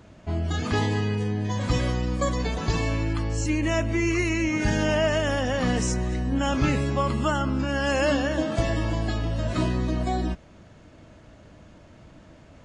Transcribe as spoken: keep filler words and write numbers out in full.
Συνεπίες να μη φοβάμαι.